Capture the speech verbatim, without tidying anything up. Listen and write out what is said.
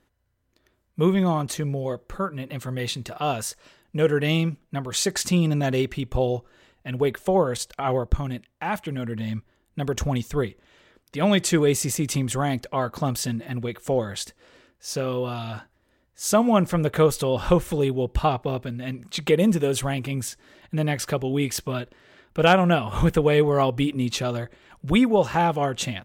Moving on to more pertinent information to us, Notre Dame, number sixteen in that A P poll, and Wake Forest, our opponent after Notre Dame, number twenty-three. The only two A C C teams ranked are Clemson and Wake Forest. So uh, someone from the Coastal hopefully will pop up and, and get into those rankings in the next couple weeks, but but I don't know, with the way we're all beating each other. We will have our chance.